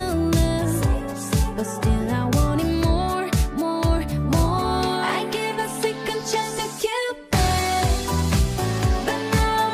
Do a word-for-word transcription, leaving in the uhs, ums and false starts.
but still I wanted more, more, more. I give a second chance to kill it, but now